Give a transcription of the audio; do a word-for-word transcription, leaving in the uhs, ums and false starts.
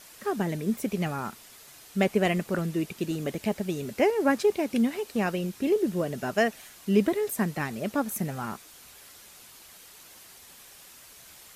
කා බලමින් සිටිනවා. මැතිවරණ පොරොන්දු ඉටු කිරීමට කැපවීමට රජයට ඇති නොහැකියාවෙන් පිළිබිඹුවන බව ලිබරල් සන්ධානය පවසනවා.